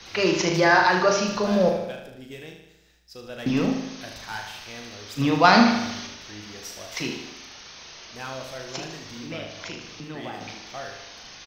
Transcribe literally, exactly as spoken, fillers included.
Ok, sería algo así como new, new one, sí, sí, new one.